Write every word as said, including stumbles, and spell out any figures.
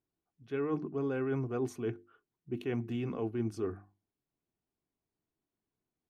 Gerald Valerian Wellesley became Dean of Windsor.